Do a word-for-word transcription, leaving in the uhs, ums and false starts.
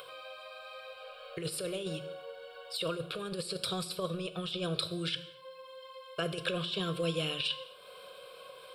Le soleil, sur le point de se transformer en géante rouge, va déclencher un voyage.